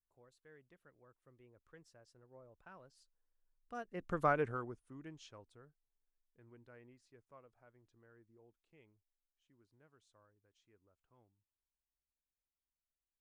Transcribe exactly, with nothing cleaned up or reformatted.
Of course, very different work from being a princess in a royal palace, but it provided her with food and shelter, and when Dionysia thought of having to marry the old king, she was never sorry that she had left home.